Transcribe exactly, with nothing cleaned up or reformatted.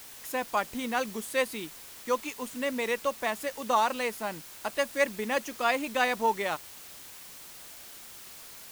ਸਹਿਪਾਠੀ ਨਾਲ ਗੁੱਸੇ ਸੀ ਕਿਉਂਕਿ ਉਸਨੇ ਮੇਰੇ ਤੋਂ ਪੈਸੇ ਉਧਾਰ ਲਏ ਸਨ ਅਤੇ ਫਿਰ ਬਿਨਾਂ ਚੁਕਾਏ ਹੀ ਗਾਇਬ ਹੋ ਗਿਆ।